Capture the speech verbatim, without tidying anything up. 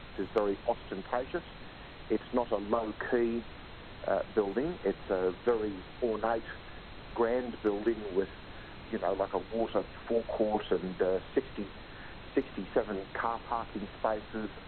is very ostentatious. It's not a low-key uh, building. It's a very ornate, grand building with, you know, like a water forecourt and uh, sixty, sixty-seven car parking spaces,